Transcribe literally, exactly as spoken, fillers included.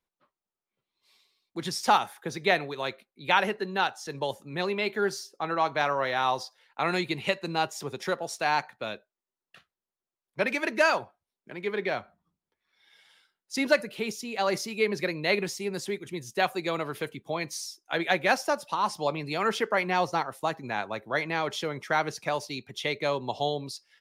which is tough because, again, we like you got to hit the nuts in both Millie Makers, Underdog Battle Royales. I don't know you can hit the nuts with a triple stack, but I'm going to give it a go. I'm going to give it a go. Seems like the K C L A C game is getting negative C in this week, which means it's definitely going over fifty points. I, I guess that's possible. I mean, the ownership right now is not reflecting that. Like right now, it's showing Travis Kelce, Pacheco, Mahomes,